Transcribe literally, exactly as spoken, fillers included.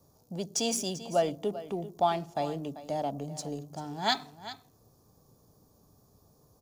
which is equal to two point five liter அப்படின்னு சொல்லியிருக்காங்க.